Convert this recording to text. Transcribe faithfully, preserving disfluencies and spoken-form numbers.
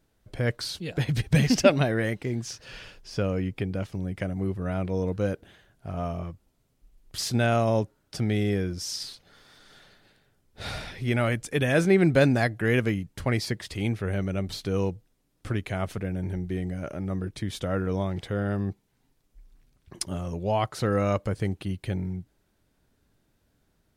picks yeah. based on my rankings. So you can definitely kind of move around a little bit. Uh, Snell to me is, you know, it's, it hasn't even been that great of a twenty sixteen for him, and I'm still pretty confident in him being a, a number two starter long term. Uh, the walks are up. I think he can